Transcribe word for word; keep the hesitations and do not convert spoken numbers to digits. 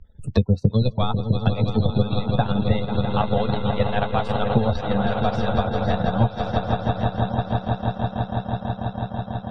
tutte queste cose qua, adesso l'alimentante ha voglia di andare a farsi una corsa, di andare a farsi una passeggiata, no?